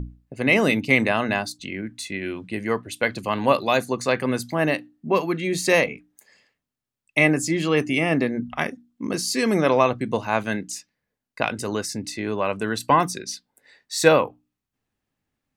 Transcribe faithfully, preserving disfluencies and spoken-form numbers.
If an alien came down and asked you to give your perspective on what life looks like on this planet, what would you say? And it's usually at the end, and I'm assuming that a lot of people haven't gotten to listen to a lot of the responses. So,